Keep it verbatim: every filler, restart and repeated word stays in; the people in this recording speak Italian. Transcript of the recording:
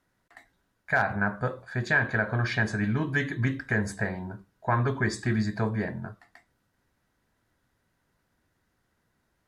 Carnap fece anche la conoscenza di Ludwig Wittgenstein quando questi visitò Vienna.